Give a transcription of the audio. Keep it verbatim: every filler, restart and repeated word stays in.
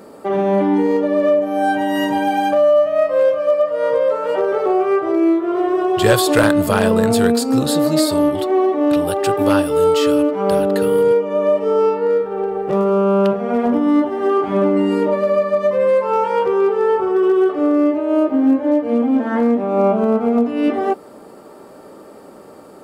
Jeff Stratton violins are exclusively sold at electric violin shop dot com.